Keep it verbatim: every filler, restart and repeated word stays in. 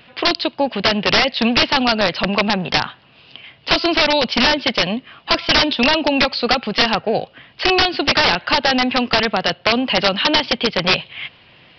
프로축구 구단들의 준비 상황을 점검합니다. 첫 순서로 지난 시즌 확실한 중앙 공격수가 부재하고 측면 수비가 약하다는 평가를 받았던 대전 하나시티즌이